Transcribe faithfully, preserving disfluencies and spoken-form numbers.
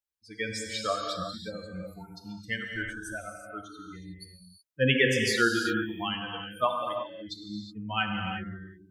It was against the Sharks in two thousand fourteen. Tanner Pearson sat out the first two games. Then he gets inserted into the lineup, and it felt like, at least in my memory,